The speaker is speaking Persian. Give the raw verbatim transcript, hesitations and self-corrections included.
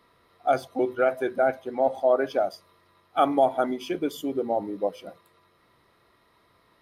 از قدرت درک ما خارج است، اما همیشه به سود ما میباشد.